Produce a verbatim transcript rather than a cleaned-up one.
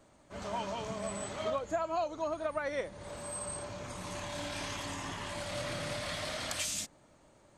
We're gonna, tell them, hold, we're gonna hook it up right here.